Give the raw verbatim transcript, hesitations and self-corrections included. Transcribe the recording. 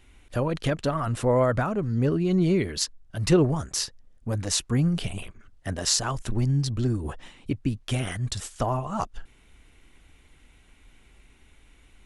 So it kept on for about a million years, until once, when the spring came and the south winds blew, it began to thaw up.